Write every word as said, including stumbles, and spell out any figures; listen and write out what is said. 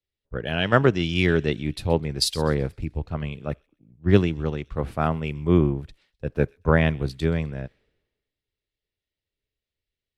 And I remember the year that you told me the story of people coming, like really, really profoundly moved that the brand was doing that.